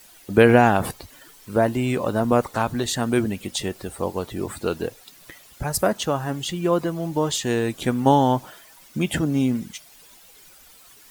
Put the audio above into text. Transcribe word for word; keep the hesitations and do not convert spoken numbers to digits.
به رفت، ولی آدم باید قبلش هم ببینه که چه اتفاقاتی افتاده. پس بچه ها همیشه یادمون باشه که ما میتونیم